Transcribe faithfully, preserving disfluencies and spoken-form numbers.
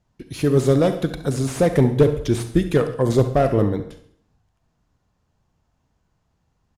He was elected as the second Deputy Speaker of the Parliament.